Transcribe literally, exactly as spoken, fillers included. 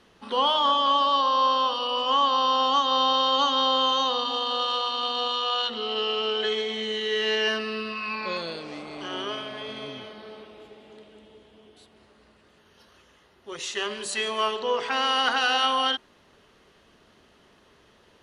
والشمس وضحاها